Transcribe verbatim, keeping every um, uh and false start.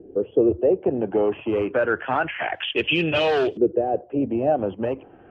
or so that they can negotiate better contracts. If you know that that P B M is making